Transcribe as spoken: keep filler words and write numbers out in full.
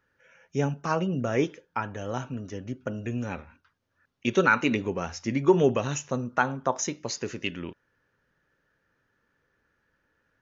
Yang paling baik adalah menjadi pendengar. Itu nanti deh gue bahas. Jadi gue mau bahas tentang toxic positivity dulu.